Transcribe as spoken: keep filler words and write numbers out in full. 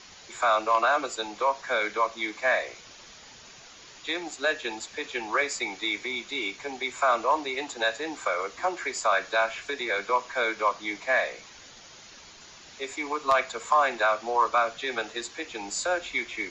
Found on amazon dot co dot U K. Jim's Legends Pigeon Racing D V D can be found on the internet info at countryside dash video dot co dot U K. If you would like to find out more about Jim and his pigeons, search YouTube.